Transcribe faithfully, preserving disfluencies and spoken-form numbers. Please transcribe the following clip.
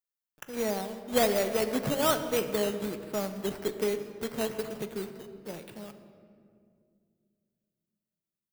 Yeah, yeah, yeah, yeah. You cannot make the leap from descriptive because this is a group. Yeah, I cannot.